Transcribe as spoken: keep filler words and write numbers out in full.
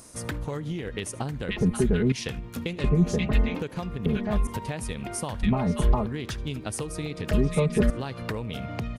per year is under consideration. In addition, the company adds potassium, salt, mines are rich in associated resources like bromine.